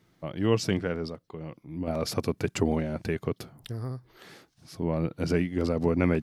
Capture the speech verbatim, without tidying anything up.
a Your Sinclairhez, akkor választhatott egy csomó játékot. Aha. Szóval ez igazából nem egy